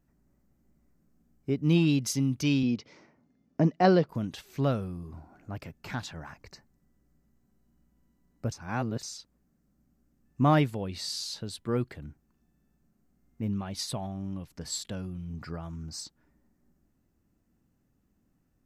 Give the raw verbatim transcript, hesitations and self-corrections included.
It needs, indeed, an eloquent flow like a cataract. But Alice, my voice has broken in my song of the stone drums.